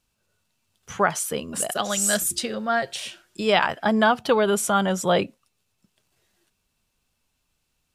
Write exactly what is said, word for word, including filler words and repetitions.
pressing this. Selling this too much. Yeah, enough to where the son is like,